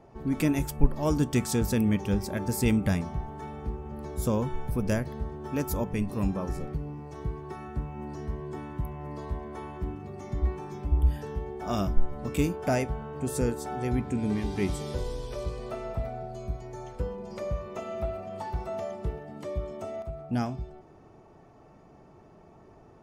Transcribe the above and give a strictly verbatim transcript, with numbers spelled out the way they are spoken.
we can export all the textures and metals at the same time. So for that, let's open Chrome browser. Uh, okay, type to search Revit to Lumion Bridge. Now